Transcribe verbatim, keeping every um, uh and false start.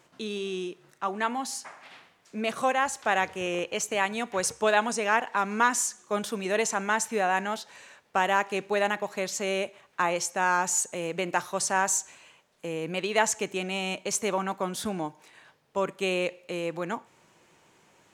y aunamos mejoras para que este año pues, podamos llegar a más consumidores, a más ciudadanos, para que puedan acogerse a estas eh, ventajosas eh, medidas que tiene este bono consumo. Porque, eh, bueno,